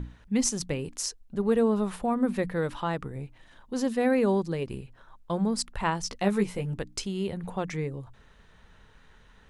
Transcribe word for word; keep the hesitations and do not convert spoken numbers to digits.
Missus Bates, the widow of a former vicar of Highbury, was a very old lady, almost past everything but tea and quadrille.